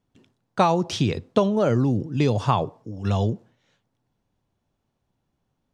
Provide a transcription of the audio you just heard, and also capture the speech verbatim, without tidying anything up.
高铁东二路六号五楼。